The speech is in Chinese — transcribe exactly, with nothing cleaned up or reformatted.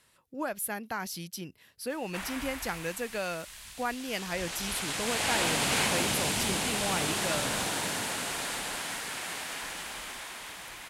Web 三 大西进，所以我们今天讲的这个观念还有基础，都会带我们可以走进另外一个